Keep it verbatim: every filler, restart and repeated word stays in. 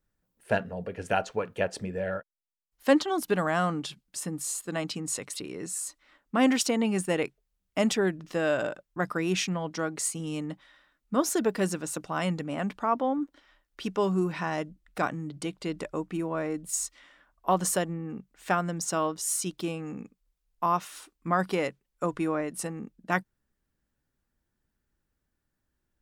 fentanyl because that's what gets me there. Fentanyl's been around since the nineteen sixties. My understanding is that it entered the recreational drug scene mostly because of a supply and demand problem. People who had gotten addicted to opioids all of a sudden found themselves seeking off-market opioids, and that